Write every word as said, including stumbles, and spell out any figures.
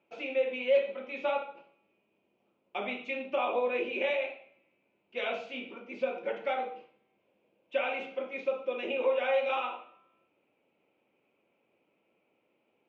में भी एक प्रतिशत अभी चिंता हो रही है कि अस्सी प्रतिशत घटकर चालीस प्रतिशत तो नहीं हो जाएगा।